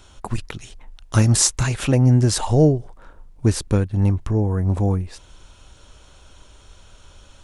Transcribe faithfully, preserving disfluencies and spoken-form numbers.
Quickly, I am stifling in this hole, whispered an imploring voice.